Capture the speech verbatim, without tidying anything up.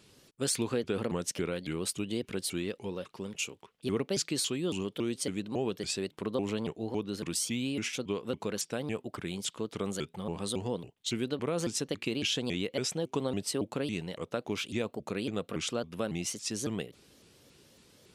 Ви слухаєте Громадське радіо. У студії працює Олег Климчук. Європейський Союз готується відмовитися від продовження угоди з Росією щодо використання українського транзитного газогону. Чи відобразиться таке рішення ЄС на економіці України, а також як Україна пройшла два місяці зими?